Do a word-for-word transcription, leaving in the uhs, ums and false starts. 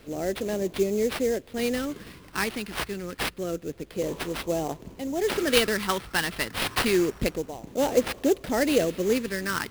Large amount of juniors here at Plano. I think it's going to explode with the kids as well. And what are some of the other health benefits to pickleball? Well, it's good cardio, believe it or not.